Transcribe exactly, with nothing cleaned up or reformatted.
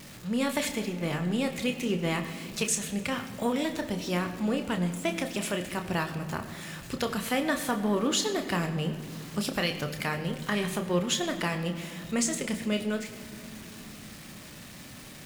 μία δεύτερη ιδέα, μία τρίτη ιδέα και ξαφνικά όλα τα παιδιά μου είπανε δέκα διαφορετικά πράγματα που το καθένα θα μπορούσε να κάνει, όχι απαραίτητα ότι κάνει, αλλά θα μπορούσε να κάνει μέσα στην καθημερινότητα